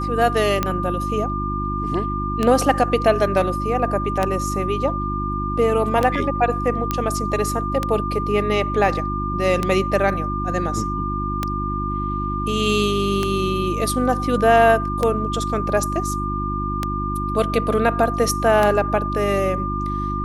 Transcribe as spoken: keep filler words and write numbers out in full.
ciudad en Andalucía. Uh-huh. No es la capital de Andalucía, la capital es Sevilla, pero Málaga okay. me parece mucho más interesante porque tiene playa del Mediterráneo, además. Uh-huh. Y es una ciudad con muchos contrastes, porque por una parte está la parte